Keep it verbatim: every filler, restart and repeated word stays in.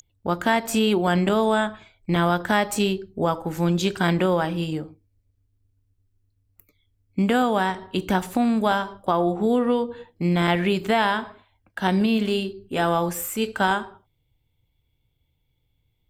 wakati wa ndoa na wakati wa kuvunjika ndoa hiyo. Ndoa itafungwa kwa uhuru na ridhaa kamili ya wahusika